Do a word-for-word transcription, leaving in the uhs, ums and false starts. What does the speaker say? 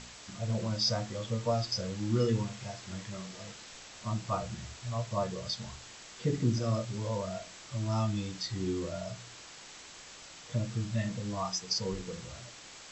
I don't want to sack the Elspeth Blast because I really want to cast my turn like on five mana, and I'll probably draw a Swamp. Kithkin Zealot will uh, allow me to uh, kind of prevent the loss that Soul Reaper will have.